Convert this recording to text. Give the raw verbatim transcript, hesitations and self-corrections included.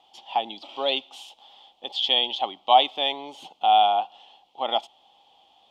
how to use brakes. It's changed how we buy things, uh, whether that's